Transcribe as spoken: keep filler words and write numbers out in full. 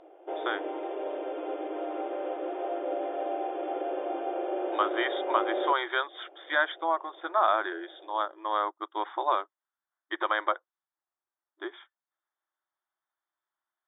Sim. Mas isso, mas isso são eventos especiais que estão a acontecer na área. Isso não é, não é o que eu estou a falar. E também... Diz?